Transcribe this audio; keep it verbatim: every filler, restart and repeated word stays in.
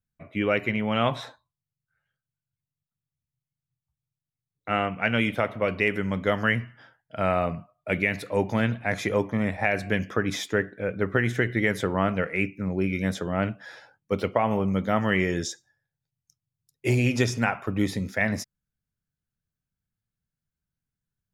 Do you like anyone else? Um, I know you talked about David Montgomery um, against Oakland. Actually, Oakland has been pretty strict. Uh, they're pretty strict against a run. They're eighth in the league against a run. But the problem with Montgomery is he's just not producing fantasy.